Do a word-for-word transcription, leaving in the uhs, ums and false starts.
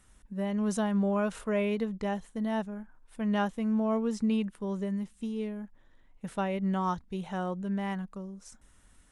Then was I more afraid of death than ever, for nothing more was needful than the fear, if I had not beheld the manacles.